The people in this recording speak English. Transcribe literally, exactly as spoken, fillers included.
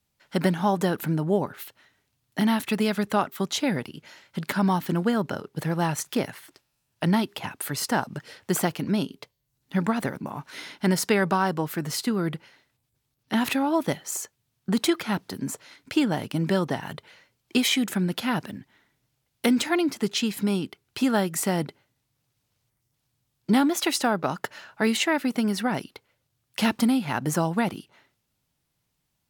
had been hauled out from the wharf, and after the ever-thoughtful Charity had come off in a whaleboat with her last gift, a nightcap for Stubb, the second mate, her brother-in-law, and a spare Bible for the steward, after all this, the two captains, Peleg and Bildad, issued from the cabin, and turning to the chief mate, Peleg said, "Now, Mister Starbuck, are you sure everything is right? Captain Ahab is all ready."